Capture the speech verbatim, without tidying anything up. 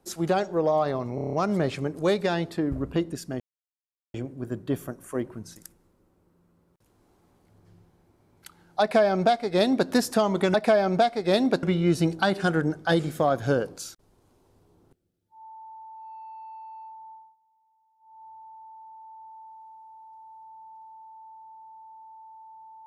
we don't rely on one measurement, we're going to repeat this measurement with a different frequency. Okay, I'm back again, but this time we're going to, okay, I'm back again, but we'll be using eight hundred eighty-five hertz.